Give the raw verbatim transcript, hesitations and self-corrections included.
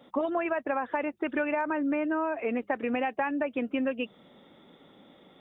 cómo iba a trabajar este programa, al menos en esta primera tanda, que entiendo que